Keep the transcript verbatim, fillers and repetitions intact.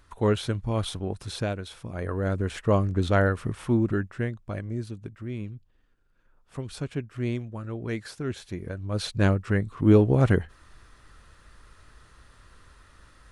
Of course, impossible to satisfy a rather strong desire for food or drink by means of the dream. From such a dream one awakes thirsty and must now drink real water.